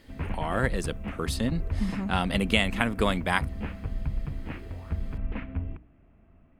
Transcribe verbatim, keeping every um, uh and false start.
are as a person. Mm-hmm. Um, and again, kind of going back